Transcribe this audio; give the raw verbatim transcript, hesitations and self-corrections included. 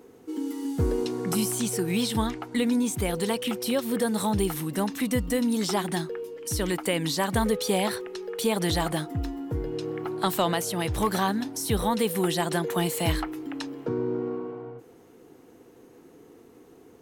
Du six au huit juin, le ministère de la Culture vous donne rendez-vous dans plus de deux mille jardins, sur le thème Jardin de pierre, pierre de jardin. Informations et programmes sur rendez-vous au jardin point F R.